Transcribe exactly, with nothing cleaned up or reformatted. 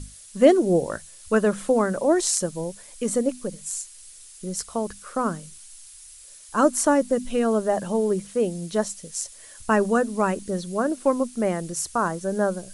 Then war, whether foreign or civil, is iniquitous. It is called crime. Outside the pale of that holy thing, justice, by what right does one form of man despise another?